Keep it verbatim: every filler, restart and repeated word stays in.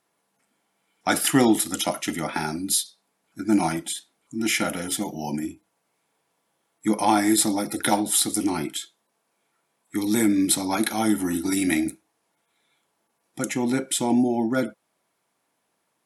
I thrill to the touch of your hands in the night when the shadows are o'er me. Your eyes are like the gulfs of the night. Your limbs are like ivory gleaming, but your lips are more red.